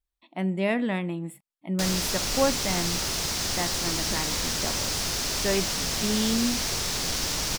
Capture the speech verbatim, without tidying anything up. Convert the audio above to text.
and their learnings. And when we support them, that's when the gratitude doubles. So it's being